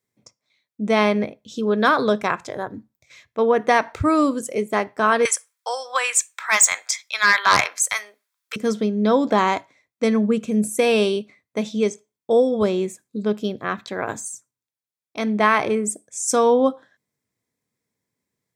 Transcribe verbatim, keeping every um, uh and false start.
then he would not look after them. But what that proves is that God is always present in our lives. And because we know that, then we can say that he is always looking after us. And that is so